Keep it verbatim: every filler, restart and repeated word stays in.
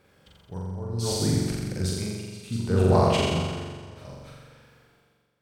or sleep as angels keep their watch over.